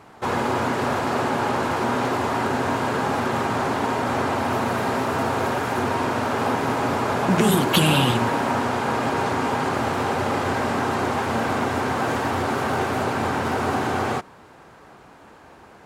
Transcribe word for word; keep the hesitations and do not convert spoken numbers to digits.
Be game.